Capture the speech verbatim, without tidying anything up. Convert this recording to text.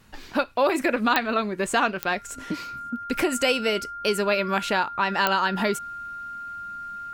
Always got to mime along with the sound effects. Because David is away in Russia, I'm Ella, I'm host.